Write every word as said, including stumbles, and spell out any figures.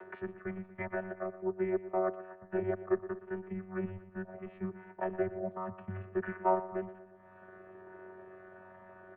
She's trying to get an up what they thought. They have consistently raised this issue, and they've also accused the department